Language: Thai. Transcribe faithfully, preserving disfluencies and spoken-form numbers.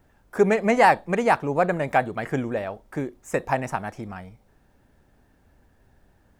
คือไม่ไม่อยากไม่ได้อยากรู้ว่าดำเนินการอยู่ไหมคือรู้แล้วคือเสร็จภายในสามนาทีไหม